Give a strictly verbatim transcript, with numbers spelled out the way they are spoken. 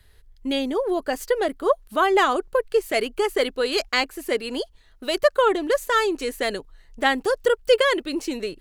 నేను ఓ కస్టమర్కు వాళ్ళ అవుట్ఫిట్కి సరిగ్గా సరిపోయే యాక్సెసరీని వెతుక్కోవడంలో సాయం చేసాను, దాంతో తృప్తిగా అనిపించింది.